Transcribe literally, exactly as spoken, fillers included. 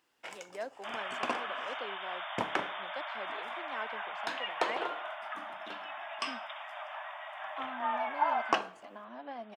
Dạng giới của mình sẽ thay đổi tùy vào những cái thời điểm khác nhau trong cuộc sống của bạn ấy. Ờ, bây giờ thì mình sẽ nói về những